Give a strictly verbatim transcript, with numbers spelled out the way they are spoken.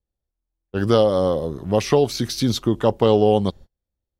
Когда вошел в Сикстинскую капеллу, он